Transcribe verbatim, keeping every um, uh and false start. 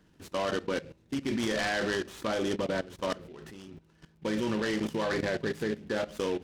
the starter, but he can be an average, slightly above average starter for a team. But he's on the Ravens, who already had great safety depth, so